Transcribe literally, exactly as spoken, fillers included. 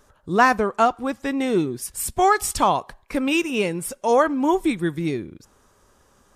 Lather up with the news, sports talk, comedians, or movie reviews.